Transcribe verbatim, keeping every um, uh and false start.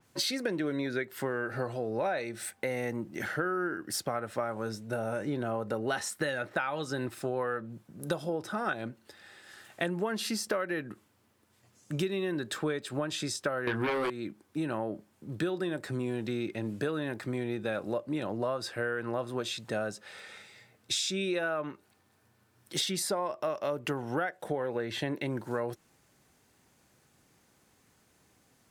She's been doing music for her whole life, and her Spotify was the, you know, the less than a thousand for the whole time. And once she started getting into Twitch, once she started really, you know, building a community and building a community that, lo- you know, loves her and loves what she does, she, um, she saw a, a direct correlation in growth.